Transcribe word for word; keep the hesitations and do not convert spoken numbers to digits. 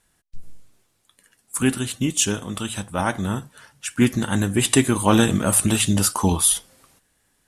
Friedrich Nietzsche und Richard Wagner spielten eine wichtige Rolle im öffentlichen Diskurs.